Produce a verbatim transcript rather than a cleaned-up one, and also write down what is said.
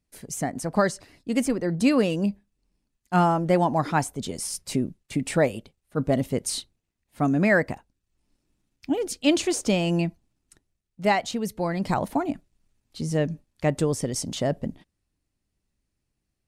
sentence. Of course, you can see what they're doing. Um, they want more hostages to to trade for benefits from America. And it's interesting that she was born in California. She's a got dual citizenship, and